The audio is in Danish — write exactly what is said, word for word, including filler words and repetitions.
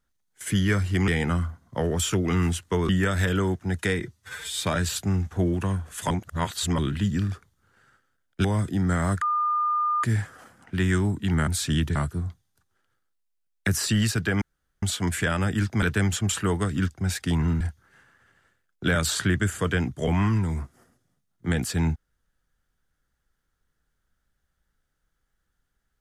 Fire himlianer over solens båd. Fire halvåbne gab. seksten poter fra livet. Lever i mørke. Leve i mørke, sige det mørket. At sige sig dem, som fjerner iltmaskinen, af dem, som slukker iltmaskinen. Lad os slippe for den brumme nu, mens en